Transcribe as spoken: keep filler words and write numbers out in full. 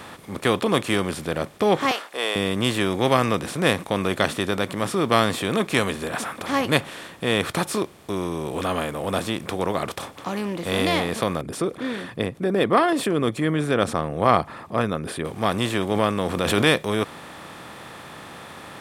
京都の清水寺と、はい、えー、にじゅうごばんのですね今度行かせていただきます播州の清水寺さんというね、はい、えー、ふたつお名前の同じところがあると。あるんですよね、えー、そうなんです、うん、えー、でね播州の清水寺さんはあれなんですよ、まあ、にじゅうごばんのお札所でおよ